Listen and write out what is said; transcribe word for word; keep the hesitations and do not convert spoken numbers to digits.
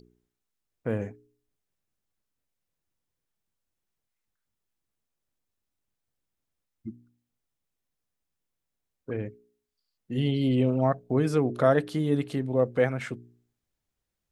É. É. E uma coisa, o cara que ele quebrou a perna